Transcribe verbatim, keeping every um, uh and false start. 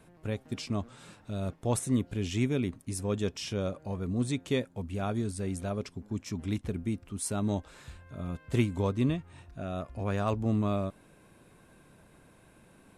praktično posljednji preživeli izvođač ove muzike, objavio za izdavačku kuću Glitter Beat u samo tri godine. Ovaj album